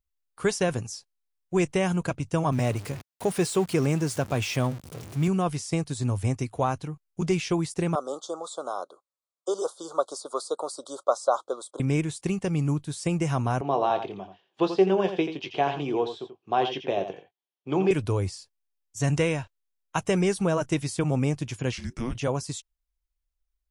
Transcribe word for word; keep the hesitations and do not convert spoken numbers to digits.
Chris Evans, o eterno Capitão América, confessou que Lendas da Paixão, mil novecentos e noventa e quatro, o deixou extremamente emocionado. Ele afirma que se você conseguir passar pelos primeiros trinta minutos sem derramar uma lágrima, você não é feito de carne e osso, mas de pedra. Número dois. Zendaya. Até mesmo ela teve seu momento de fragilidade ao assistir